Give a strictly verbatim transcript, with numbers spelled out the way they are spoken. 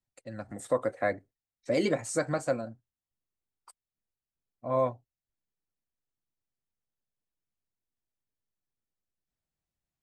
انك مفتقد حاجه. فايه اللي بيحسسك مثلا؟ اه.